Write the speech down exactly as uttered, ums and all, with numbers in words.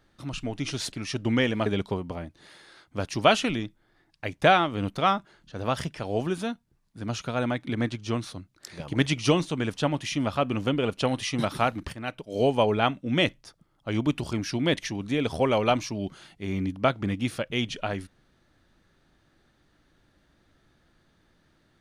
משמעותי כאילו שדומה למה כדי לקובי בריינט. והתשובה שלי הייתה ונותרה שהדבר הכי קרוב לזה, זה מה שקרה למג'יק ג'ונסון. כי מג'יק ג'ונסון ב-אלף תשע מאות תשעים ואחת, בנובמבר אלף תשע מאות תשעים ואחת, מבחינת רוב העולם הוא מת. היו בטוחים שהוא מת, כשהוא הודיע לכל העולם שהוא אה, נדבק בנגיף ה-אייץ' איי וי.